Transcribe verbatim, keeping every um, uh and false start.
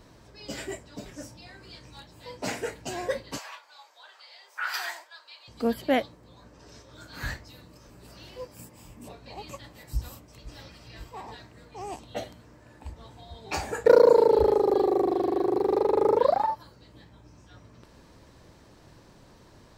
Go to bed.